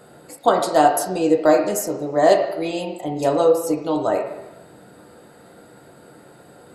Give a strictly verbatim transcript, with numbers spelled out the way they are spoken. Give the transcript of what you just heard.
This pointed out to me the brightness of the red, green, and yellow signal light.